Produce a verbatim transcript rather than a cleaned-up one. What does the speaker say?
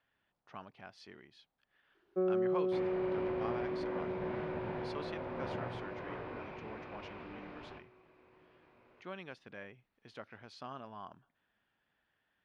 TraumaCast series. I'm your host, Doctor Bob Axelrod, Associate Professor of Surgery at the George Washington University. Joining us today is Doctor Hassan Alam.